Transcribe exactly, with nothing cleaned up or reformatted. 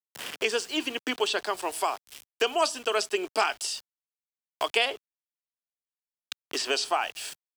It says, even people shall come from far. The most interesting part, okay, is verse five.